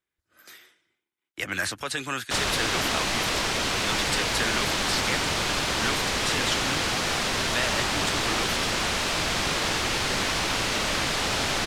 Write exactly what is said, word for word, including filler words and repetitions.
Jamen altså, prøv at tænke på, når du skal til at betale luftafgift. Når du skal til at betale luftskat. Luft til at skyde. Hvad er kursen på luft?